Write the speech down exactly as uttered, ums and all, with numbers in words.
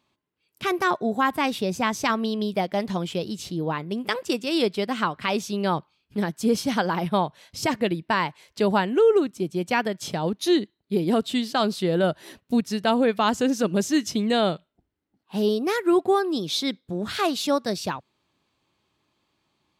看到五花在学校笑眯眯的跟同学一起玩，铃铛姐姐也觉得好开心哦。那接下来哦，下个礼拜就换露露姐姐家的乔治也要去上学了，不知道会发生什么事情呢？嘿，那如果你是不害羞的小